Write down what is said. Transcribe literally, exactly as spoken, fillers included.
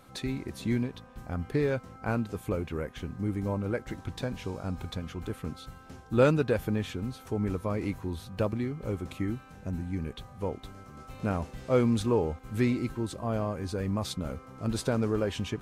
T, its unit, ampere, and the flow direction. Moving on, electric potential and potential difference. Learn the definitions. Formula V equals W over Q and the unit, volt. Now, Ohm's law. V equals I R is a must-know. Understand the relationship